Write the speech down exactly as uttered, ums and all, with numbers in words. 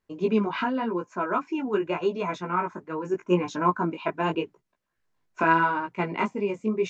جيبي محلل واتصرفي وارجعي لي عشان اعرف اتجوزك تاني، عشان هو كان بيحبها جدا. فكان آسر ياسين بيش